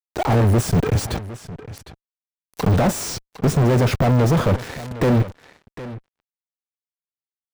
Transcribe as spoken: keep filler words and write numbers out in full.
allwissend ist. Und das ist eine sehr, sehr spannende Sache, denn